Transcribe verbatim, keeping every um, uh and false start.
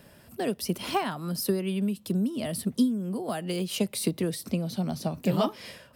öppnar upp sitt hem så är det ju mycket mer som ingår. Det är köksutrustning och sådana saker. Va?